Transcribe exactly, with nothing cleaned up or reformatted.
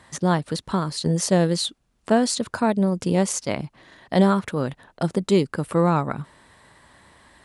His life was passed in the service first of Cardinal d'Este and afterward of the Duke of Ferrara.